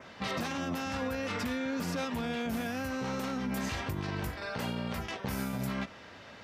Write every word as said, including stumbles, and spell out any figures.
Time I went to somewhere else.